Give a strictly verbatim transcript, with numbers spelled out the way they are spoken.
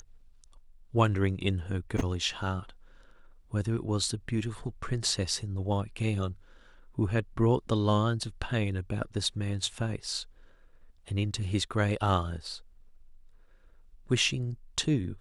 wondering in her girlish heart whether it was the beautiful princess in the white gown who had brought the lines of pain about this man's face and into his grey eyes. Wishing, too,